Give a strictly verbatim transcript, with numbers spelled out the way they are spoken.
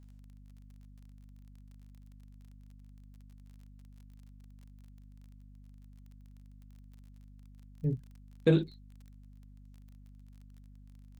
ال-